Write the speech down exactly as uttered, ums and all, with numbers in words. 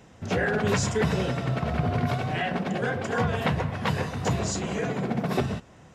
Jeremy Strickland, and Director of Ed at T C U.